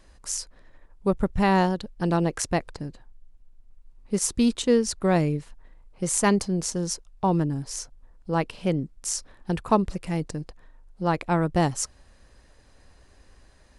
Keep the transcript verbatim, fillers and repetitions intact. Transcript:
were prepared and unexpected. His speeches grave, his sentences ominous, like hints, and complicated, like arabesque.